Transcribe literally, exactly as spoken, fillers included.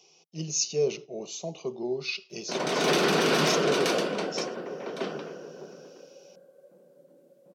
Il siège au centre-gauche et sur cette liste de la liste.